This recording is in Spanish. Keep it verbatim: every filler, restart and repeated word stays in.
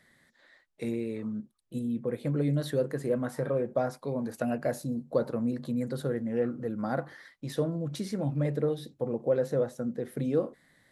Eh, y, por ejemplo, hay una ciudad que se llama Cerro de Pasco, donde están a casi cuatro mil quinientos sobre el nivel del mar, y son muchísimos metros, por lo cual hace bastante frío.